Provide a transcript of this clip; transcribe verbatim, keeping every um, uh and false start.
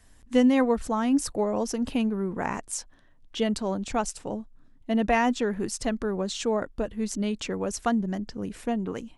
Then there were flying squirrels and kangaroo rats, gentle and trustful, and a badger whose temper was short but whose nature was fundamentally friendly.